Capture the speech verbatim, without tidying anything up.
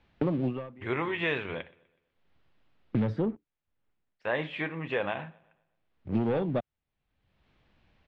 Oğlum uzağa bir... Yürümeyeceğiz mi? Nasıl? Sen hiç yürümeyeceksin ha? Dur oğlum ben...